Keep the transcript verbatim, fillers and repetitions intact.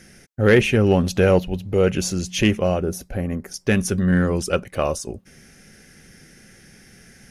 Horatio Lonsdale was Burgess's chief artist, painting extensive murals at the castle.